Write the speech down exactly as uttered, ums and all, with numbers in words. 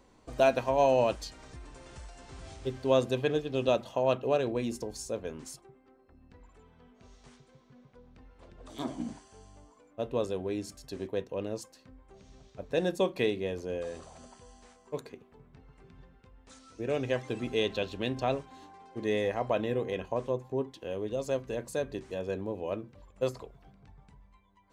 that hot. It was definitely not that hot. What a waste of sevens. That was a waste, to be quite honest. But then it's okay, guys. Uh, okay. We don't have to be uh, judgmental to the habanero and hot hot food. Uh, we just have to accept it, guys, and move on. Let's go.